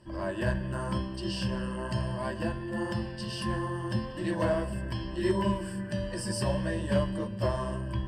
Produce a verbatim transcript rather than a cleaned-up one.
А я нам t-shirt, ah y'a un t-shirt. Il est waf, il est ouf, et c'est son meilleur copain.